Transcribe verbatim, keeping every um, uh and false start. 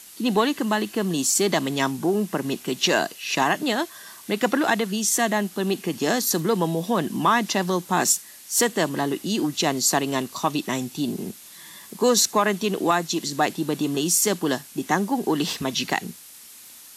kini boleh kembali ke Malaysia dan menyambung permit kerja. Syaratnya, mereka perlu ada visa dan permit kerja sebelum memohon My Travel Pass serta melalui ujian saringan COVID sembilan belas. Kos kuarantin wajib sebaik tiba di Malaysia pula ditanggung oleh majikan.